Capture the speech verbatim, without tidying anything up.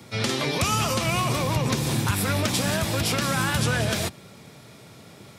Whoa, I feel the temperature rising.